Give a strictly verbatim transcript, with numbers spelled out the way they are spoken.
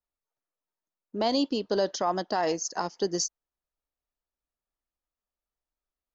Many people are traumatized after this.